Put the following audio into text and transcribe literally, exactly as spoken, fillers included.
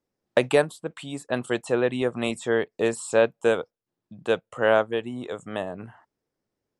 Against the peace and fertility of nature is set the depravity of man.